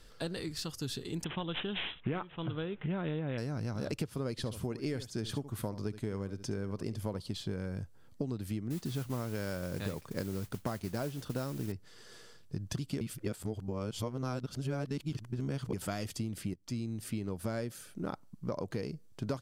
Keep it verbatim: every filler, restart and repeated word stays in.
En ik zag dus intervalletjes ja. van de week. Ja, ja, ja, ja, ja, ja. Ik heb van de week zelfs voor het eerst uh, schrokken van dat ik uh, het, uh, wat intervalletjes uh, onder de vier minuten zeg maar uh, dook. En dan heb ik een paar keer duizend gedaan. Ik deed, drie keer ja, volgens zal we naar de vijftien, vier tien, vier nul vijf. Nou, wel oké. Okay. Toen dacht